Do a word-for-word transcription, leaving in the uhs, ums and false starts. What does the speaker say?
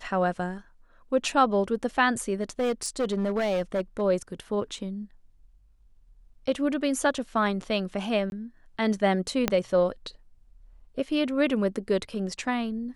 however, were troubled with the fancy that they had stood in the way of their boy's good fortune. It would have been such a fine thing for him, and them too, they thought, if he had ridden with the good king's train,